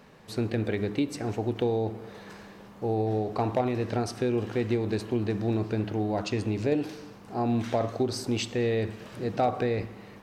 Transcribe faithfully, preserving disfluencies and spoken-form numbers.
Suntem pregătiți, am făcut o, o campanie de transferuri, cred eu, destul de bună pentru acest nivel. Am parcurs niște etape